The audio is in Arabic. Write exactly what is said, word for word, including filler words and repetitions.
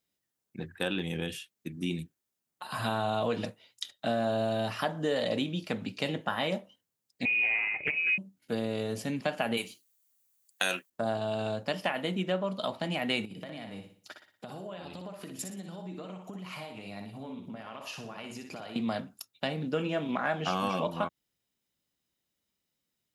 نتكلم يا باشا، اديني. هاقول لك، آآ حد قريبي كان بيتكلم معايا في سِن تالتة إعدادي. حلو. فتالتة إعدادي ده برضه أو تانية إعدادي، تانية إعدادي. فهو إمم. يعتبر في السِن اللي هو بيجرّب كل حاجة، يعني هو ما يعرفش هو عايز يطلع إيه ما فاهم الدنيا معاه مش مش آه. واضحة.